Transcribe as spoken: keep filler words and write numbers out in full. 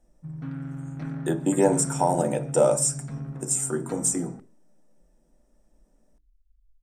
It begins calling at dusk, its frequency